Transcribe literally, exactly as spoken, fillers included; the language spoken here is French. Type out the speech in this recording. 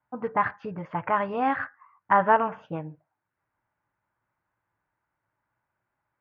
de partie de sa carrière à Valenciennes.